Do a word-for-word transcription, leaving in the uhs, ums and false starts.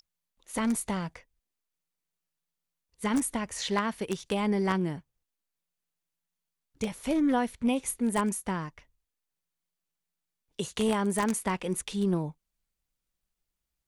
Samstag. Samstags schlafe ich gerne lange. Der Film läuft nächsten Samstag. Ich gehe am Samstag ins Kino.